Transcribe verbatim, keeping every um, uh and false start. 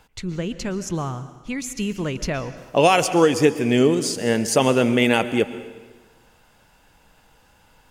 To Lehto's Law. Here's Steve Lehto. A lot of stories hit the news, and some of them may not be